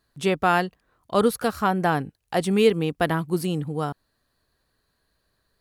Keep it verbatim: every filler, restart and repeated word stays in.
جے پال اور اس کا خاندان اجمیر میں پناہ گزین ہوا ۔